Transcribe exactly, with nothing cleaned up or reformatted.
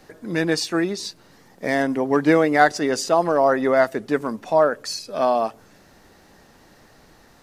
ministries, and we're doing actually a summer R U F at different parks. Uh,